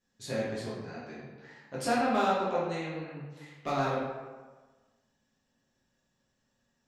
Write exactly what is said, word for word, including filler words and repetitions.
sa episode natin. At sana matupad na yung pangarap